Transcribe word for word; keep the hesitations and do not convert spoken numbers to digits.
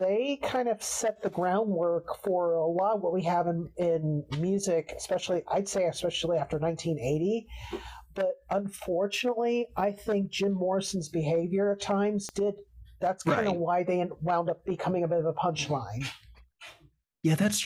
they kind of set the groundwork for a lot of what we have in, in music, especially, I'd say especially after nineteen eighty. But unfortunately, I think Jim Morrison's behavior at times did, that's kind right. of why they wound up becoming a bit of a punchline. Yeah, that's